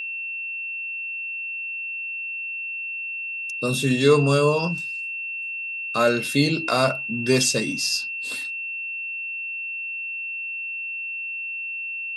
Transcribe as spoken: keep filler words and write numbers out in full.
Entonces yo muevo alfil a D seis.